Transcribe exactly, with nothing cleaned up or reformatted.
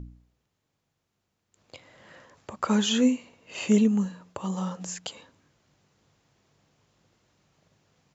покажи фильмы полански